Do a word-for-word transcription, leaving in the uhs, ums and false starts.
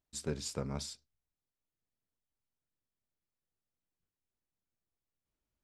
ister istemez.